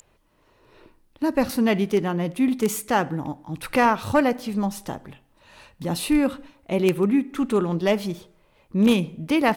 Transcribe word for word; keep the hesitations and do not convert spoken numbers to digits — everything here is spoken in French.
La personnalité d'un adulte est stable, en, en tout cas relativement stable. Bien sûr, elle évolue tout au long de la vie, mais dès la